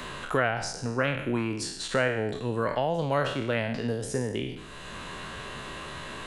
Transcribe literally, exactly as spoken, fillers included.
Grass and rank weeds straggled over all the marshy land in the vicinity.